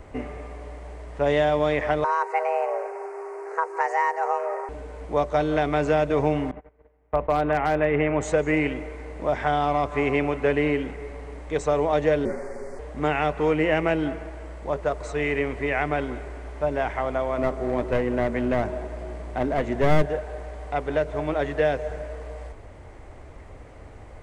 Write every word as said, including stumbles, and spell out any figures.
فيا ويح الغافلين خف زادهم وقل مزادهم، فطال عليهم السبيل وحار فيهم الدليل. قصر أجل مع طول أمل وتقصير في عمل، فلا حول ولا قوة إلا بالله. الأجداد أبلتهم الأجداث،